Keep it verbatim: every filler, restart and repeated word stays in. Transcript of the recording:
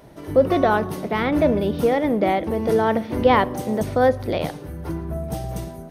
Put the dots randomly here and there with a lot of gaps in the first layer.